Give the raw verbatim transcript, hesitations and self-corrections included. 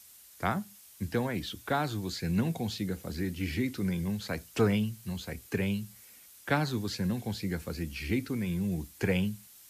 tá? Então é isso. Caso você não consiga fazer de jeito nenhum, sai trem, não sai trem. Caso você não consiga fazer de jeito nenhum o trem,